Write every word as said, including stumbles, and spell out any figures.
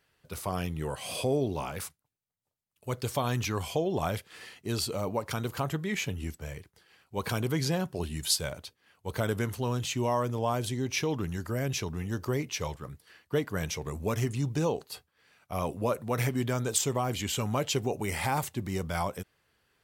define your whole life. What defines your whole life is uh, what kind of contribution you've made, what kind of example you've set, what kind of influence you are in the lives of your children, your grandchildren, your great-children, great-grandchildren. What have you built? Uh, what, what have you done that survives you? So much of what we have to be about